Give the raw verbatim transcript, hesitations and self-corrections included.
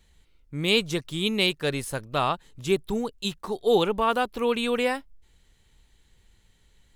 में जकीन नेईं करी सकदा जे तूं इक होर वादा त्रोड़ी ओड़ेआ ऐ।